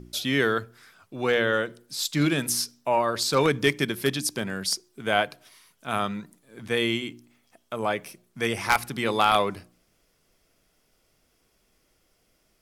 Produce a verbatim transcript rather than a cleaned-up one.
year where students are so addicted to fidget spinners that um, they like they have to be allowed